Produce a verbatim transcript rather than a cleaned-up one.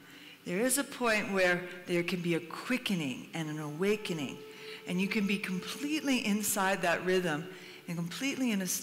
There is a point where there can be a quickening and an awakening, and you can be completely inside that rhythm and completely in a